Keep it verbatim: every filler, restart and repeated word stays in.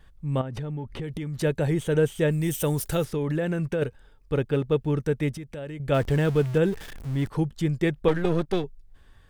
माझ्या मुख्य टीमच्या काही सदस्यांनी संस्था सोडल्यानंतर प्रकल्प पूर्ततेची तारीख गाठण्याबद्दल मी खूप चिंतेत पडलो होतो.